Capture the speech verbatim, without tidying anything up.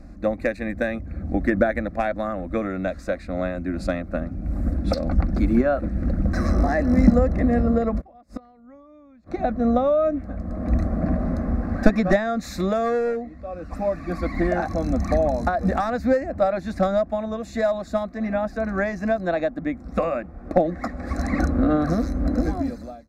don't catch anything, we'll get back in the pipeline, we'll go to the next section of land, do the same thing. So, giddy up. Might be looking at a little Poisson Rouge, Captain Lloyd. Took it down slow. You thought his torque disappeared I, from the fog. I, to be honest with you, I thought I was just hung up on a little shell or something. You know, I started raising up, and then I got the big thud. Ponk. Uh-huh.